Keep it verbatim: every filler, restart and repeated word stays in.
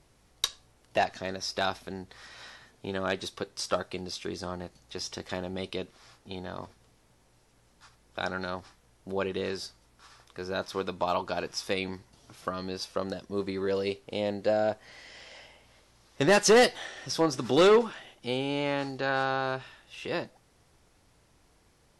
that kind of stuff. And you know, I just put Stark Industries on it just to kind of make it, you know, I don't know what it is, because that's where the bottle got its fame from, is from that movie, really. And uh, and that's it. This one's the blue, and uh, shit.